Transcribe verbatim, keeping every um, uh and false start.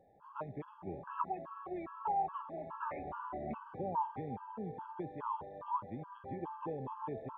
Esse